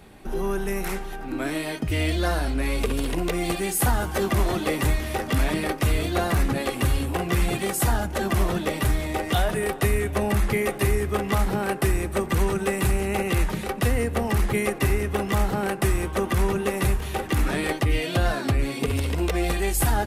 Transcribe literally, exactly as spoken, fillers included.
भोले मैं अकेला नहीं हूँ, मेरे साथ भोले हैं। मैं अकेला नहीं हूँ, मेरे साथ भोले हैं। अरे देवों के देव महादेव भोले हैं, देवों के देव महादेव भोले हैं। मैं अकेला नहीं हूँ, मेरे साथ